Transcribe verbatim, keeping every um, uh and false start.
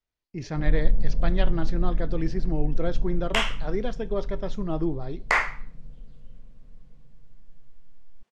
Izan ere, Espainiar nazional-katolizismo ultraeskuindarrak adierazteko askatasuna du bai.